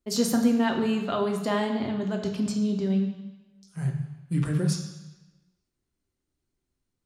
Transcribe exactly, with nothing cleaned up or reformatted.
it's just something that we've always done and would love to continue doing. All right. Will you pray for us?